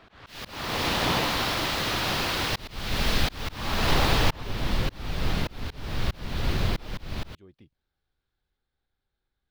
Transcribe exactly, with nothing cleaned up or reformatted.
જોઈતી